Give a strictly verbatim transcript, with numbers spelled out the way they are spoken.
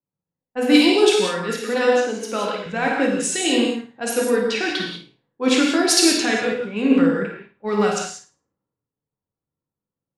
as the English word is pronounced and spelled exactly the same as the word turkey, which refers to a type of game bird or less.